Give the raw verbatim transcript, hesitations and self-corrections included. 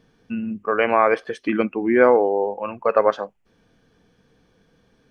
un problema de este estilo en tu vida o, o nunca te ha pasado?